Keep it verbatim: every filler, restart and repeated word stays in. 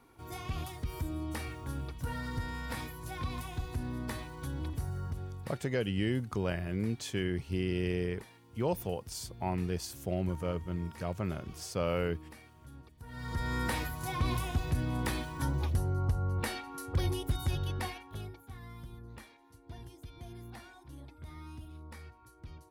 I'd like to go to you, Glenn, to hear your thoughts on this form of urban governance. So,